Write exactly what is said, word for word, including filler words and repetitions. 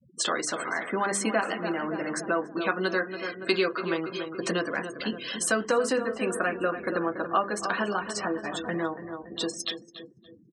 story so far. If you want to see that, let me know. We can explode. We have another video coming with another recipe. So those are the things that I've loved for the month of August. I had a lot to tell you about. I know. Just